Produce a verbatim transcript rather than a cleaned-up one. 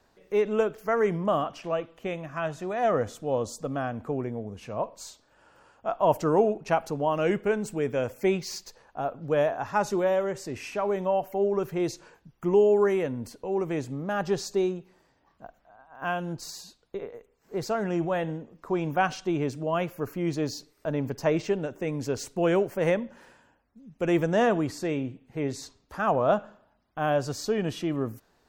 It looked very much like King Ahasuerus was the man calling all the shots. Uh, after all, chapter one opens with a feast uh, where Ahasuerus is showing off all of his glory and all of his majesty. Uh, and it, it's only when Queen Vashti, his wife, refuses an invitation that things are spoilt for him. But even there we see his power, as as soon as she re-